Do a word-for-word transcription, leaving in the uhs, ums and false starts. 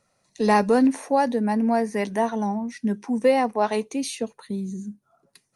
La bonne foi de mademoiselle d'Arlange ne pouvait avoir été surprise.